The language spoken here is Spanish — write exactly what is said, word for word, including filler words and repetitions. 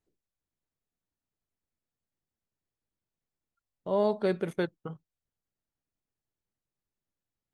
Ok, perfecto.